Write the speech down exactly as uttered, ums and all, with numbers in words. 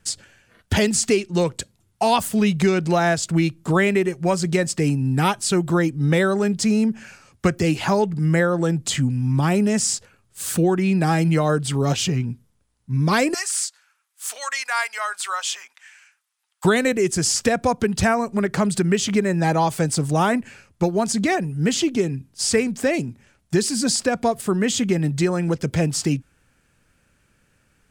Penn State looked awfully good last week. Granted, it was against a not-so-great Maryland team, but they held Maryland to minus forty-nine yards rushing. Minus forty-nine yards rushing. Granted, it's a step up in talent when it comes to Michigan in that offensive line, but once again, Michigan, same thing. This is a step up for Michigan in dealing with the Penn State